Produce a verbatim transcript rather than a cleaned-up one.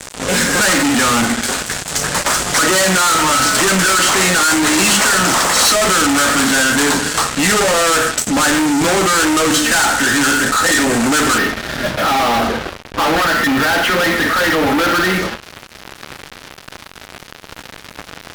Thank you, John. Again, I'm uh, Jim Durstein. I'm the Eastern Southern representative. You are my northernmost chapter here at the Cradle of Liberty. Uh, I want to congratulate the Cradle of Liberty